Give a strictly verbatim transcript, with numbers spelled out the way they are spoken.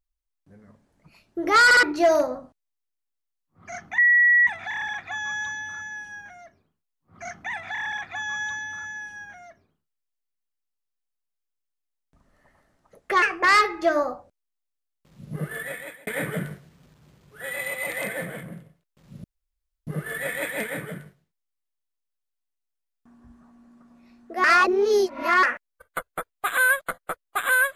Gaggio. Cavallo. Gallina.